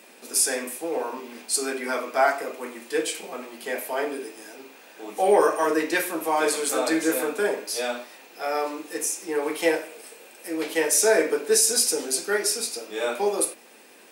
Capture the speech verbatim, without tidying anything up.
the same form mm-hmm. so that you have a backup when you've ditched one and you can't find it again? Well, or are they different visors different that do different yeah. things? Yeah. Um, it's, you know, we can't, we can't say, but this system is a great system. Yeah. Pull those